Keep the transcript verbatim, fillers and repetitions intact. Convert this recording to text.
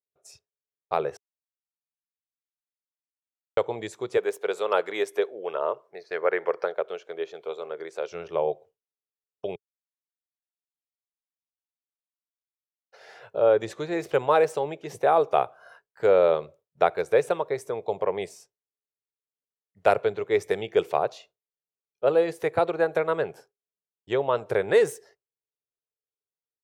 ales. Acum discuția despre zona gri este una. Mi se pare important că atunci când ești într-o zonă gri să ajungi la o punct. Discuția despre mare sau mic este alta. Că dacă îți dai seama că este un compromis, dar pentru că este mic îl faci, ăla este cadrul de antrenament. Eu mă antrenez